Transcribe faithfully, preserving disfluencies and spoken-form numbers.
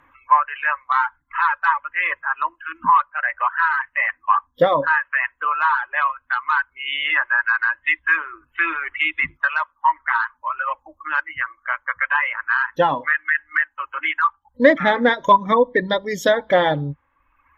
ก็ได้เรื่องว่าถ้าต่างประเทศลงทุนฮอดเท่าไหร่ก็ห้าแสนกว่าเจ้าห้าแสนดอลลาร์แล้วสามารถมีอันนั้นนะซื้อซื้อที่ดินสำหรับห้องการบ่หรือว่าปลูกเรือนที่หยังก็ก็ได้หั่นนะเจ้าแม่นๆๆตัวตัวนี้เนาะในฐานะของเฮาเป็นนักวิชาการ